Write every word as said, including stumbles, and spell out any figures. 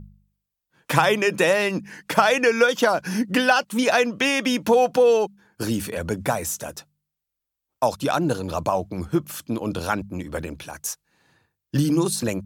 »Keine Dellen, keine Löcher, glatt wie ein Babypopo«, rief er begeistert. Auch die anderen Rabauken hüpften und rannten über den Platz. Linus lenkte